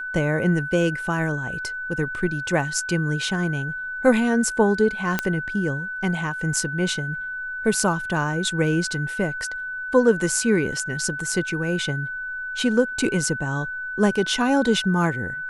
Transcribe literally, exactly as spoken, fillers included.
there in the vague firelight, with her pretty dress dimly shining, her hands folded half in appeal and half in submission, her soft eyes raised and fixed, full of the seriousness of the situation. She looked to Isabel like a childish martyr